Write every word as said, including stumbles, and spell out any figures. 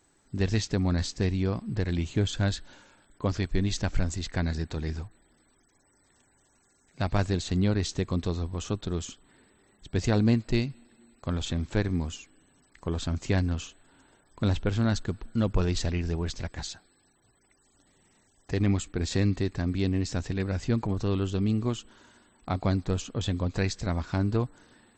desde este monasterio de religiosas concepcionistas franciscanas de Toledo. La paz del Señor esté con todos vosotros, especialmente con los enfermos, con los ancianos, con las personas que no podéis salir de vuestra casa. Tenemos presente también en esta celebración, como todos los domingos, a cuantos os encontráis trabajando